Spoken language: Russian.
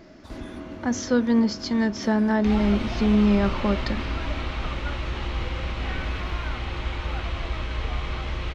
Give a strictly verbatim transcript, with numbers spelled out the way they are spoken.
особенности национальной зимней охоты